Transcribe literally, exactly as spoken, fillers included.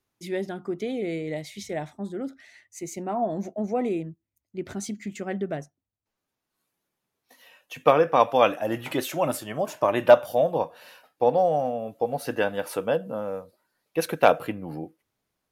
U S d'un côté et la Suisse et la France de l'autre. C'est c'est marrant, on on voit les les principes culturels de base. Tu parlais par rapport à l à l'éducation, à l'enseignement, tu parlais d'apprendre. Pendant pendant ces dernières semaines, heu, qu'est-ce que tu as appris de nouveau?